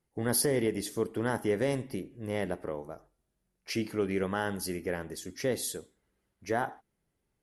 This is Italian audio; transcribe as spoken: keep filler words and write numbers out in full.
Una serie di sfortunati eventi ne è la prova: ciclo di romanzi di grande successo, già